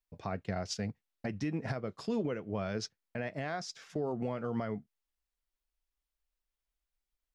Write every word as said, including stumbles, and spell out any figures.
podcasting. I didn't have a clue what it was. And I asked for one, or my